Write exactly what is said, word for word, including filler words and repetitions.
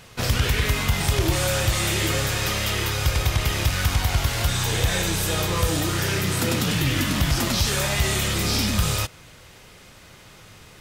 Summer winds